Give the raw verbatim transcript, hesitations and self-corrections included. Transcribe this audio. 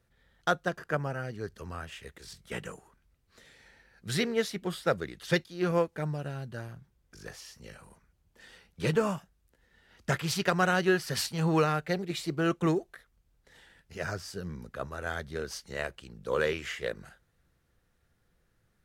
A tak kamarádil Tomášek s dědou. V zimě si postavili třetího kamaráda ze sněhu. Dědo, taky si kamarádil se sněhulákem, když jsi byl kluk? Já jsem kamarádil s nějakým Dolejšem.